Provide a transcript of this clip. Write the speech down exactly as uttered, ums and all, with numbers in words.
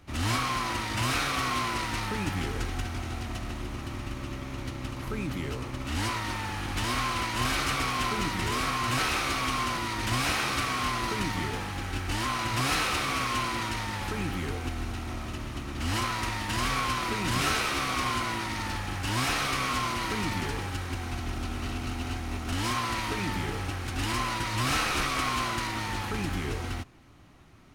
Preview. Preview. Preview. Preview. Preview. Preview. Preview. Preview. Preview.